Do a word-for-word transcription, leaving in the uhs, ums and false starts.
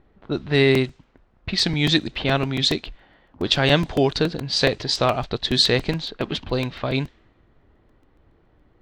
that the piece of music, the piano music, which I imported and set to start after two seconds, it was playing fine.